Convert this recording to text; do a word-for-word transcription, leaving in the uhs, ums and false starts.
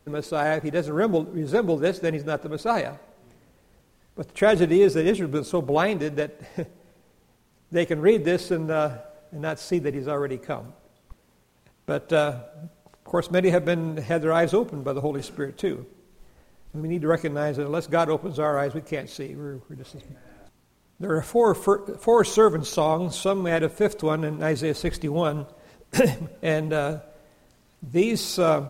the Messiah. If he doesn't resemble, resemble this, then he's not the Messiah. But the tragedy is that Israel's been so blinded that they can read this and, uh, and not see that he's already come. But, uh, of course, many have been had their eyes opened by the Holy Spirit, too. And we need to recognize that unless God opens our eyes, we can't see. We're, we're just... There are four, four servant songs. Some had a fifth one in Isaiah sixty-one. and uh, these uh,